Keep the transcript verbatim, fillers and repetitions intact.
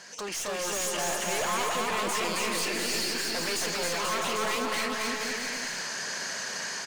says that the occupants and users are basically a hockey rink